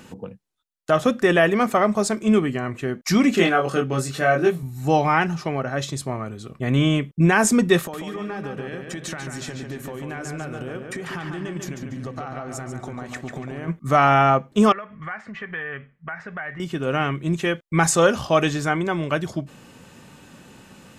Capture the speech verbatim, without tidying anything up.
بکنیم. در صورت دلعلی من فقط می‌خواستم اینو بگم که جوری که این اواخر بازی کرده واقعا شماره هشت نیست محمد رضا. یعنی نظم دفاعی رو نداره، توی ترانزیشن دفاعی نظم نداره، توی حمله نمیتونه به بیلداپ عقب زمین کمک بکنه و این حالا وصل میشه به بحث بعدی که دارم، این که مسائل خارج زمینم اونقدی خوب